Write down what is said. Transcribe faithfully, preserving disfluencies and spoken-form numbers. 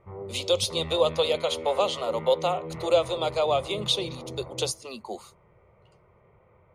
Widocznie była to jakaś poważna robota, która wymagała większej liczby uczestników.